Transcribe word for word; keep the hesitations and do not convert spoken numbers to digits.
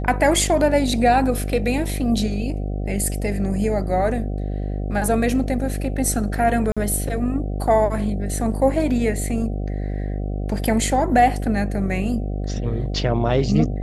Até o show da Lady Gaga eu fiquei bem afim de ir, esse que teve no Rio agora, mas ao mesmo tempo eu fiquei pensando, caramba, vai ser um corre, vai ser uma correria, assim, porque é um show aberto, né, também. Sim, tinha mais de